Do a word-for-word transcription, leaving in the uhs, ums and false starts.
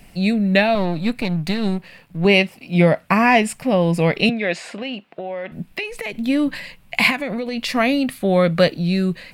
you know you can do with your eyes closed or in your sleep, or things that you haven't really trained for, but you